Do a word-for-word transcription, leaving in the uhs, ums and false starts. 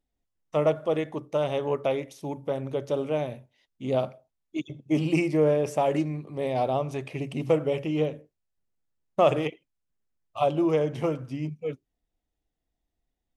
सड़क पर एक कुत्ता है, वो टाइट सूट पहनकर चल रहा है, या एक बिल्ली जो है साड़ी में आराम से खिड़की पर बैठी है, और एक आलू है जो जीन पर।